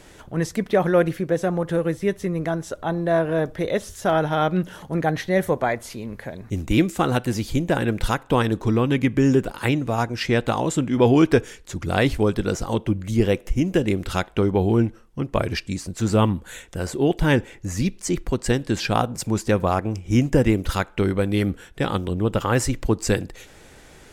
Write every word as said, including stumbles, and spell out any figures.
Und es gibt ja auch Leute, die viel besser motorisiert sind, die eine ganz andere P S-Zahl haben und ganz schnell vorbeiziehen können. In dem Fall hatte sich hinter einem Traktor eine Kolonne gebildet, ein Wagen scherte aus und überholte. Zugleich wollte das Auto direkt hinter dem Traktor überholen und beide stießen zusammen. Das Urteil: siebzig Prozent des Schadens muss der Wagen hinter dem Traktor übernehmen, der andere nur dreißig Prozent.